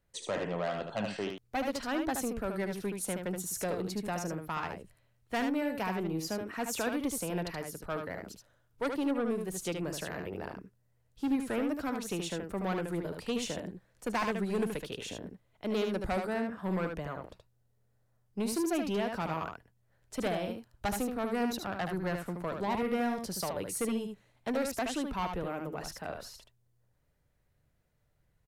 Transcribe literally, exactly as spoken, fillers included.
spreading around the country. By the time busing programs reached San Francisco in two thousand five, then Mayor Gavin Newsom had started to sanitize the programs, working to remove the stigma surrounding them. He reframed the conversation from one of relocation to that of reunification and named the program Homeward Bound. Newsom's idea caught on. Today, busing programs are everywhere from Fort Lauderdale to Salt Lake City, and they're especially popular on the West Coast.